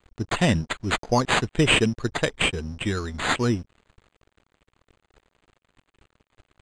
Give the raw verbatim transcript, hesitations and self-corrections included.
The tent was quite sufficient protection during sleep.